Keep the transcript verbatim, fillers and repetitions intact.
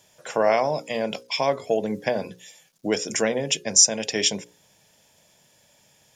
corral and hog holding pen, with drainage and sanitation.